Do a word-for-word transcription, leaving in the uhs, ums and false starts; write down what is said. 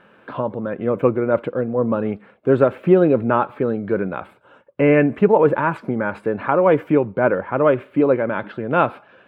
compliment. You don't feel good enough to earn more money. There's a feeling of not feeling good enough. And people always ask me, Mastin, how do I feel better? How do I feel like I'm actually enough?